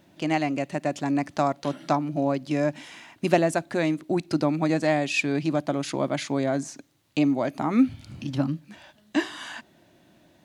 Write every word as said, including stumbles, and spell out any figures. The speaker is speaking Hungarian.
Én elengedhetetlennek tartottam, hogy mivel ez a könyv, úgy tudom, hogy az első hivatalos olvasója az én voltam. Így van.